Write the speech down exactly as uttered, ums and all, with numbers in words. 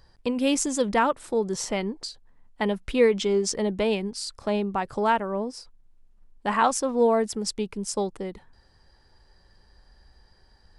In cases of doubtful descent, and of peerages in abeyance claimed by collaterals, the House of Lords must be consulted.